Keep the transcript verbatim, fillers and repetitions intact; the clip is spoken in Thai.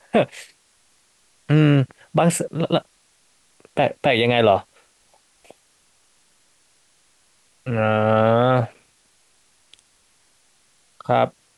อืมบางสละละแปลกแปลกยังไงเหรออ่าครับ